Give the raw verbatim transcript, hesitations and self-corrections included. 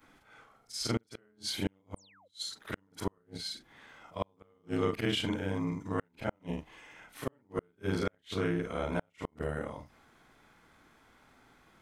cemeteries, funeral homes, crematories, although the location in Marin County, Fernwood, is actually a natural burial.